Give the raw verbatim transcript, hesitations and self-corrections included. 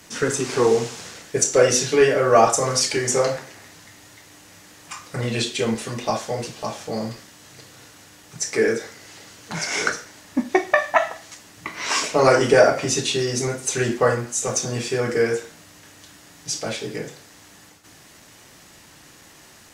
Pretty cool. It's basically a rat on a scooter and you just jump from platform to platform. It's good. It's good. And like you get a piece of cheese and it's three points, that's when you feel good. Especially good.